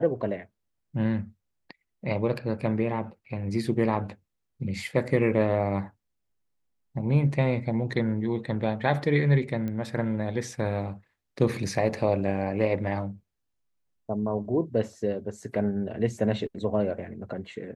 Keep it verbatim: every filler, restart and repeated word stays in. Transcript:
وكلاعب. امم يعني بقول لك كان بيلعب، كان زيزو بيلعب، مش فاكر. آه، مين تاني كان ممكن يقول كان بيلعب؟ مش عارف، تيري انري كان مثلا لسه طفل ساعتها ولا لعب معاهم؟ كان موجود، بس بس كان لسه ناشئ صغير يعني، ما كانش